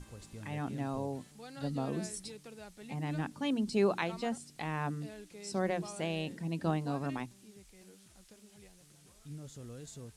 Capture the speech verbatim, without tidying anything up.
I don't know the most, and I'm not claiming to. I just am sort of saying, kind of going over my.